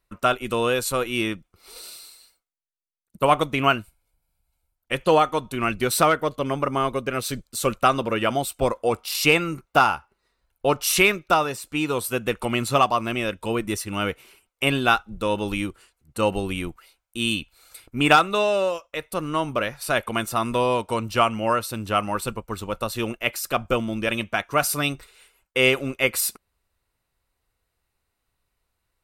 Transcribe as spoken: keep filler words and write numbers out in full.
tal y todo eso. Y esto va a continuar. Esto va a continuar. Dios sabe cuántos nombres me van a continuar soltando, pero llevamos por ochenta, ochenta despidos desde el comienzo de la pandemia del COVID diecinueve en la W W E. Mirando estos nombres, ¿sabes? Comenzando con John Morrison. John Morrison, pues por supuesto, ha sido un ex campeón mundial en Impact Wrestling. Eh, un ex